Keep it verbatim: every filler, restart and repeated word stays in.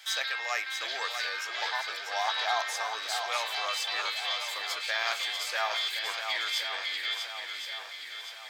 Second Light North as the Bahamas block out some of the swell for us here from Sebastian south before Pearson.